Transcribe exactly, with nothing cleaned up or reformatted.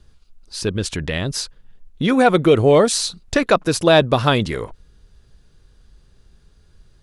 said Mister Dance. "You have a good horse. Take up this lad behind you."